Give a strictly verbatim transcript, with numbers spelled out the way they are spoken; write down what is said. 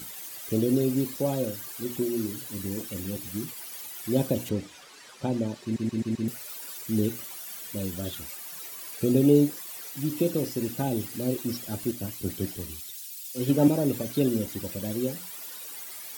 kendo ne gikwayo ni pinyni odong' e lwetgi nyaka chop kama Lake Naivasha, kendo ne giketo sirikal mar East Africa Protectorate. E higa mar aluf achiel mia ochiko kod ariyo,